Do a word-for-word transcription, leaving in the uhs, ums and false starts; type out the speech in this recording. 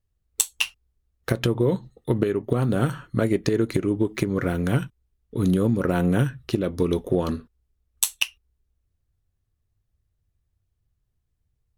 Katogo obedo gwana ma gitedo kirubo ki muranga onyo muranga ki labolo kwon.